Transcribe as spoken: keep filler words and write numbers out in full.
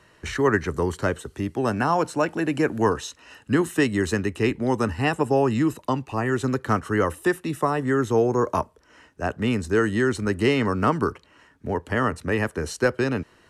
A shortage of those types of people, and now it's likely to get worse. New figures indicate more than half of all youth umpires in the country are fifty-five years old or up. That means their years in the game are numbered. More parents may have to step in and